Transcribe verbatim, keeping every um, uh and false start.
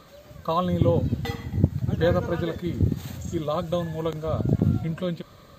కాలనీలో పేద ప్రజలకి ఈ లాక్డౌన్ మూలంగా ఇంట్లోంచి